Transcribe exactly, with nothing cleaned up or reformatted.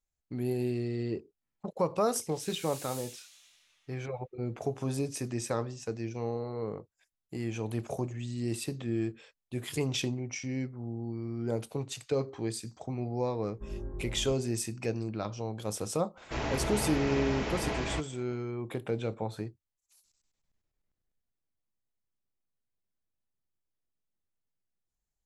Mais pourquoi pas se lancer sur Internet et genre euh, proposer tu sais, des services à des gens euh, et genre des produits, essayer de, de créer une chaîne YouTube ou un compte TikTok pour essayer de promouvoir euh, quelque chose et essayer de gagner de l'argent grâce à ça. Est-ce que c'est toi, c'est quelque chose euh, auquel tu as déjà pensé?